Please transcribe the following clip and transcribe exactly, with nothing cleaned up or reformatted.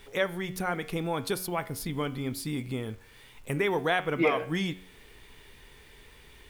every time it came on, just so I can see Run D M C again. And they were rapping about yeah. Reed.